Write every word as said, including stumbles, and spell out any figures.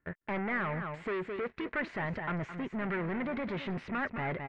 And now, save fifty percent on the Sleep Number limited edition smart bed